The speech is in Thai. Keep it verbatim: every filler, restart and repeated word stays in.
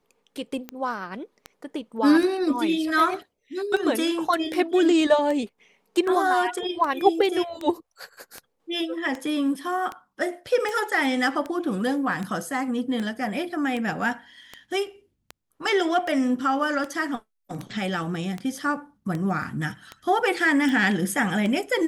กิตติดหวานจะติดหวานหน่อยใช่ไหมมันเหมือนคนเพชรบุรีเลยกินหวานหวานทุกเมนูจริงค่ะจริงชอบพี่ไม่เข้าใจนะพอพูดถึงเรื่องหวานขอแทรกนิดนึงแล้วกันเอ๊ะทำไมแบบว่าเฮ้ยไม่รู้ว่าเป็นเพราะว่ารสชาติของของไทยเราไหมอะที่ชอบหวานหวานนะเพราะว่าไปทานอาหารหรือสั่งอะไรเนี่ยจะ